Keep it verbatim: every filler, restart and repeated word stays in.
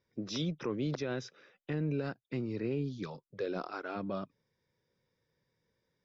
Ĝi troviĝas en la enirejo de la araba